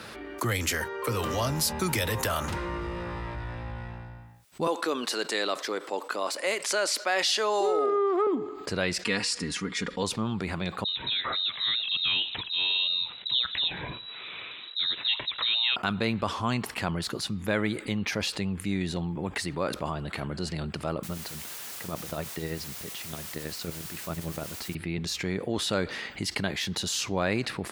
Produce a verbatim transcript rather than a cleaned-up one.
Grainger, for the ones who get it done. Welcome to the Dear Lovejoy podcast. It's a special. Woo-hoo. Today's guest is Richard Osman. We'll be having a And being behind the camera, he's got some very interesting views on, well, because he works behind the camera, doesn't he, on development and come up with ideas and pitching ideas. So we'll be finding all about the T V industry. Also, his connection to Suede. We'll